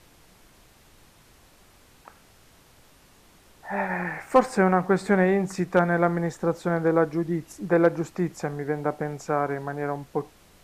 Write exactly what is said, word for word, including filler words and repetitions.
Eh, Forse è una questione insita nell'amministrazione della giudiz- della giustizia, mi viene da pensare in maniera un po'